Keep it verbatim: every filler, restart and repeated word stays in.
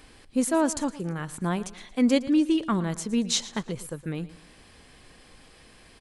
He saw us talking last night and did me the honor to be jealous of me.